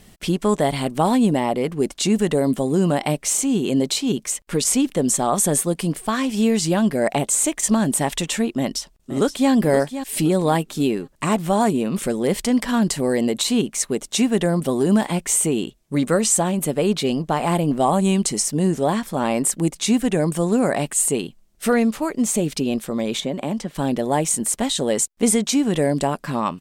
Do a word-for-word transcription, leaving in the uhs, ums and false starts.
People that had volume added with Juvederm Voluma X C in the cheeks perceived themselves as looking five years younger at six months after treatment. Look younger, Look feel like you. Add volume for lift and contour in the cheeks with Juvederm Voluma X C. Reverse signs of aging by adding volume to smooth laugh lines with Juvederm Volure X C. For important safety information and to find a licensed specialist, visit Juvederm dot com.